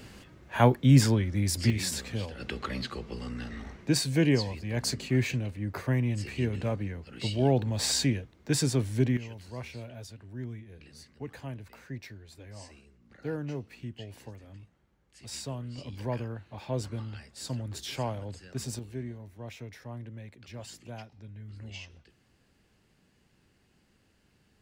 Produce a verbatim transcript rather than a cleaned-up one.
How easily these beasts kill. This video of the execution of Ukrainian P O W, the world must see it. This is a video of Russia as it really is, what kind of creatures they are. There are no people for them. A son, a brother, a husband, someone's child. This is a video of Russia trying to make just that the new norm.